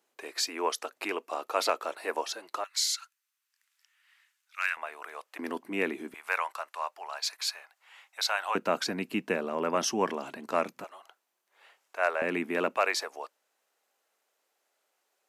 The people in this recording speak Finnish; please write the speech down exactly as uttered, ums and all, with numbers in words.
tarpeeksi juosta kilpaa kasakan hevosen kanssa. Rajamajuri otti minut mielihyvin veronkantoapulaisekseen ja sain hoitaakseni Kiteellä olevan Suorlahden kartanon. Täällä eli vielä parisen vuotta.